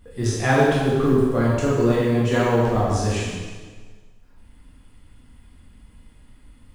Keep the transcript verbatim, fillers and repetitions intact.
is added to the proof by interpolating a general proposition.